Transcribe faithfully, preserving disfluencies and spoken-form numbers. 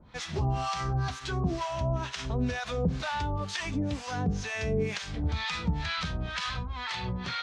It's war after war, I'll never bow to you, I say.